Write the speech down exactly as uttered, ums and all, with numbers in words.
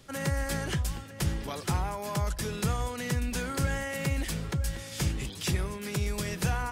While I walk alone in the rain, it killed me without